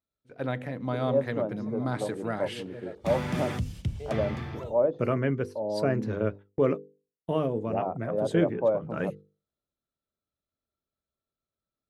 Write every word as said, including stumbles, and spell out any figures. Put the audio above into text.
And I came, my arm came up in a massive rash. But I remember saying to her, well, I'll run up Mount Vesuvius one day.